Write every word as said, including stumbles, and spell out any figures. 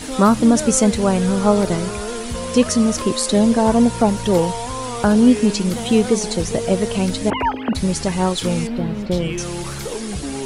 Martha must be sent away on her holiday. Dixon must keep stern guard on the front door, only admitting the few visitors that ever came to, the, to Mister Hale's room downstairs.